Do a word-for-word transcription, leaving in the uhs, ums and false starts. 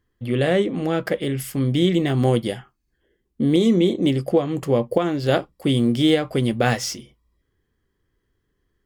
Julai mwaka elfu mbili na moja. Mimi nilikuwa mtu wa kwanza kuingia kwenye basi.